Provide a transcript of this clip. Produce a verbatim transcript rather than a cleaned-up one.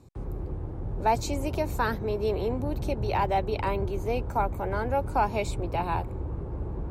و چیزی که فهمیدیم این بود که بی‌ادبی انگیزه کارکنان را کاهش می‌دهد.